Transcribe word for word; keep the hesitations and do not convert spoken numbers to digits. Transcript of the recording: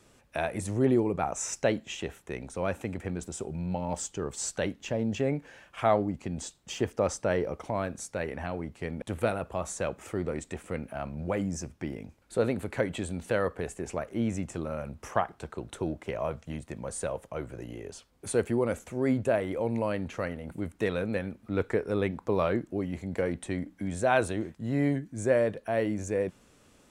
uh, is really all about state shifting. So I think of him as the sort of master of state changing, how we can shift our state, our client state, and how we can develop ourselves through those different um, ways of being. So I think for coaches and therapists, it's like easy to learn, practical toolkit. I've used it myself over the years. So if you want a three-day online training with Dylan, then look at the link below, or you can go to Uzazu, U Z A Z